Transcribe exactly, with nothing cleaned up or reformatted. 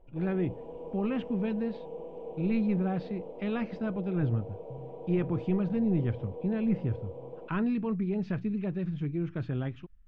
Δηλαδή, πολλές κουβέντες, λίγη δράση, ελάχιστα αποτελέσματα. Η εποχή μας δεν είναι γι' αυτό. Είναι αλήθεια αυτό. Αν λοιπόν πηγαίνει σε αυτή την κατεύθυνση ο κύριος Κασελάκης,